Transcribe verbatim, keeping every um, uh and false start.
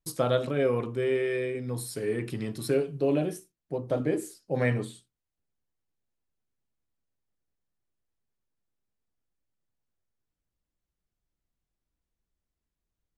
costar alrededor de, no sé, quinientos e- dólares, o tal vez, o menos.